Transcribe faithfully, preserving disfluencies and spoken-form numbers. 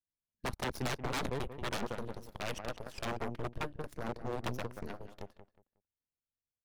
Nach dem Zweiten Weltkrieg wurde anstelle des Freistaates Schaumburg-Lippe das Landgericht in Sachsen errichtet.